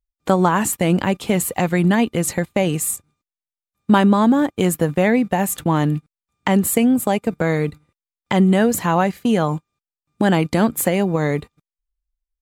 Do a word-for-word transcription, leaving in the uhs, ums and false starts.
The last thing I kiss every night is her face. My mama is the very best one, and sings like a bird, and knows how I feel when I don't say a word.